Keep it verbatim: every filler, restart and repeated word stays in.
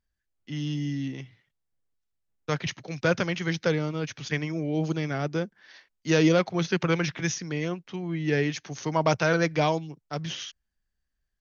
E. Só que, tipo, completamente vegetariana, tipo, sem nenhum ovo nem nada. E aí ela começou a ter problema de crescimento. E aí, tipo, foi uma batalha legal, absurda.